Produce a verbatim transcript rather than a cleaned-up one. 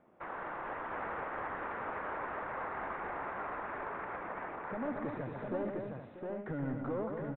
Comment est-ce que ça se fait qu'un gars